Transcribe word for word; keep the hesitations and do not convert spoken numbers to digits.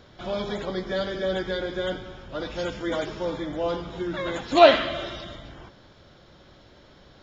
Closing, coming down and down and down and down. On the count of three, eyes closing. One, two, three, swing!